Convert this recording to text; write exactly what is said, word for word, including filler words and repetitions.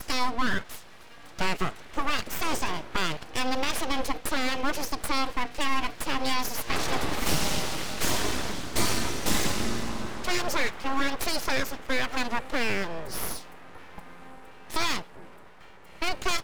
Star Watch. David. Correct. So so. Right. And the measurement of time, what is the term for a period of ten years especially? Time's up. You won two thousand five hundred pounds. So, who cut